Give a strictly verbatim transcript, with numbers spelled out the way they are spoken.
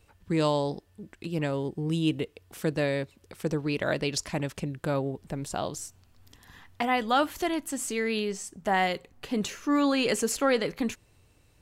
real, you know, lead for the for the reader. They just kind of can go themselves. And I love that it's a series that can truly, is a story that can